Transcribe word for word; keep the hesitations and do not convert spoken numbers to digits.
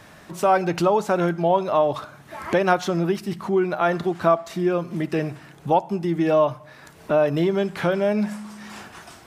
Ich würde sagen, der Klaus hatte heute Morgen auch, Ben hat schon einen richtig coolen Eindruck gehabt hier mit den Worten, die wir äh, nehmen können.